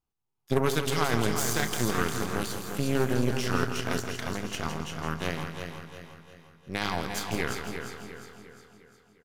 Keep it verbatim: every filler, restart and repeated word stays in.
There was a time when secularism was feared in the church as the coming challenge of our day. Now it's here.